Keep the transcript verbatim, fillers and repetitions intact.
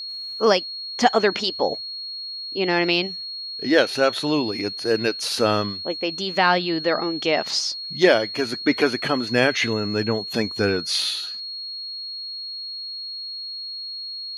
like to other people. You know what I mean? Yes, absolutely. It's and it's um, like they devalue their own gifts. Yeah, because because it comes naturally, and they don't think that it's